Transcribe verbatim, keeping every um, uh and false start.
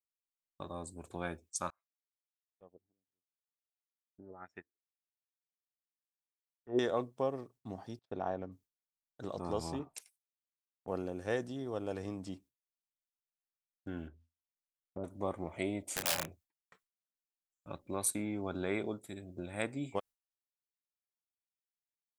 خلاص برتغالي صح. طب مع ست. ايه اكبر محيط في العالم؟ الاطلسي اه. ولا الهادي ولا الهندي؟ مم. أكبر محيط في العالم، أطلسي ولا إيه قلت؟ الهادي.